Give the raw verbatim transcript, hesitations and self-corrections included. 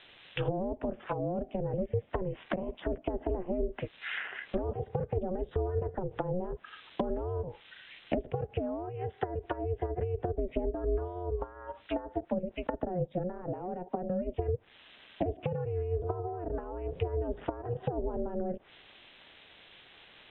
No, por favor, qué análisis tan estrecho el que hace la gente. No es porque yo me suba en la campaña o no. Es porque hoy está el país a gritos diciendo no más clase política tradicional. Ahora, cuando dicen es que el uribismo ha gobernado veinte años, falso, Juan Manuel.